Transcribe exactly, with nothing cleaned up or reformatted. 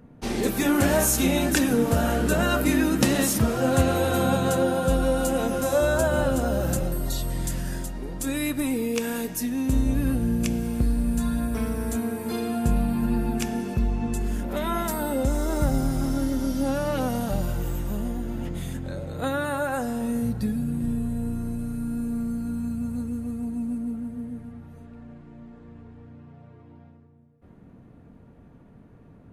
If you're asking, do I love you this much? Baby, I do.